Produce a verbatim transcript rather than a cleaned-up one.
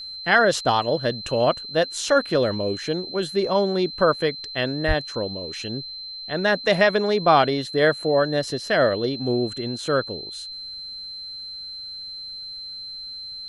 Aristotle had taught that circular motion was the only perfect and natural motion, and that the heavenly bodies therefore necessarily moved in circles.